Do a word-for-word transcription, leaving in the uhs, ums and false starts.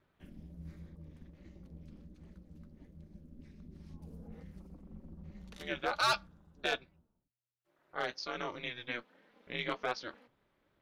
We gotta die. Ah! Dead. Alright, so I know what we need to do. We need to go faster.